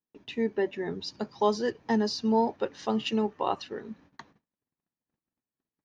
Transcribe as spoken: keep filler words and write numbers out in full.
Two bedrooms, a closet and a small but functional bathroom.